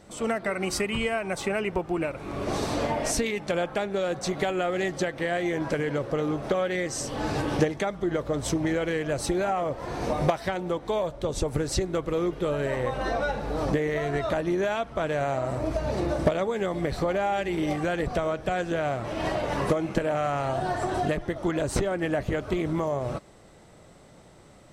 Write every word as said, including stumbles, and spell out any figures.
Es una carnicería nacional y popular. Sí, tratando de achicar la brecha que hay entre los productores del campo y los consumidores de la ciudad, bajando costos, ofreciendo productos de, de, de calidad para, para bueno, mejorar y dar esta batalla contra la especulación, el agiotismo.